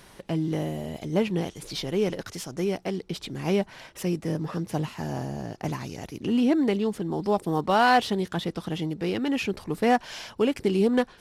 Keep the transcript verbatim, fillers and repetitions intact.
اللجنة الاستشارية الاقتصادية الاجتماعية سيد محمد صالح العياري. اللي يهمنا اليوم في الموضوع فما برشا نقاشات أخرى جانبية ما نش ندخلوا فيها، ولكن اللي يهمنا